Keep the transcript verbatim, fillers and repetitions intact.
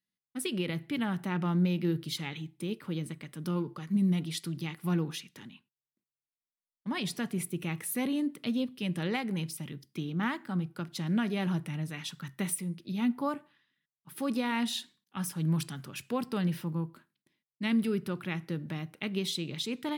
Az ígéret pillanatában még ők is elhitték, hogy ezeket a dolgokat mind meg is tudják valósítani. A mai statisztikák szerint egyébként a legnépszerűbb témák, amik kapcsán nagy elhatározásokat teszünk ilyenkor, a fogyás, az, hogy mostantól sportolni fogok, nem gyújtok rá többet, egészséges ételek